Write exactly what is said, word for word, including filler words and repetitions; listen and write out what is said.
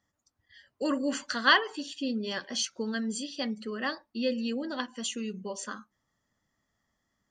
Ur wufqeɣ ara tikti-nni acku am zik am tura yal yiwen ɣef wacu yebbuṣa.